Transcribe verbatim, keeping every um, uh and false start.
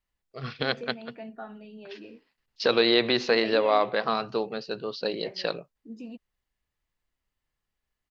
मुझे नहीं, कंफर्म नहीं है ये। चलो ये भी सही सही है। जवाब है, हाँ दो में से दो सही है, चलो चलो। जीत।